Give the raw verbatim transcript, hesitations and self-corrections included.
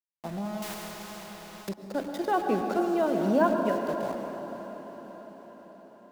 아마 육 학 초등학교 육 학년 이 학기였던 것 같아요.